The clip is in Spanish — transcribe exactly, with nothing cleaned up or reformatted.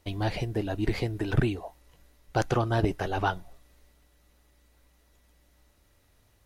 la imagen de la Virgen del Río, patrona de Talaván.